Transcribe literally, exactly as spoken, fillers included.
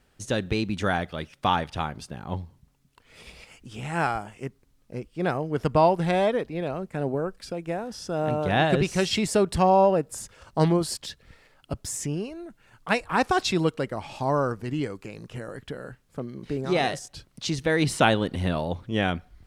He's done Baby Drag like five times now. Yeah, it, it you know, with a bald head, it you know, kind of works, I guess. Uh, I guess because she's so tall, it's almost obscene. I, I thought she looked like a horror video game character, from being yeah, honest. She's very Silent Hill. Yeah.